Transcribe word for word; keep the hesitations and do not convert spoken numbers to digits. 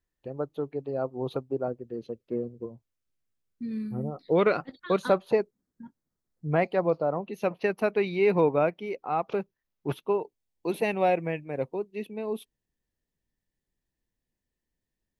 क्या बच्चों के लिए आप वो सब भी ला के दे सकते हो उनको, है हम्म। ना। और अच्छा और आप। सबसे, मैं क्या बता रहा हूँ कि सबसे अच्छा तो ये होगा कि आप उसको उस एनवायरनमेंट में रखो जिसमें उस